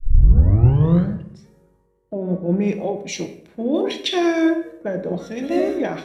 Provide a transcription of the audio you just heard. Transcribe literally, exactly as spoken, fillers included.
قمقمه آبشو پر کرد و داخل یخ